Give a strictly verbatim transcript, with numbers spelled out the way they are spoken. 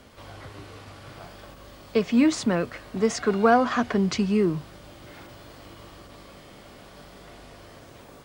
If you smoke, this could well happen to you.